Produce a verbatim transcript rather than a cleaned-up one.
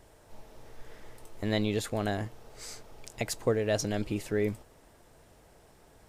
and then you just want to export it as an M P three.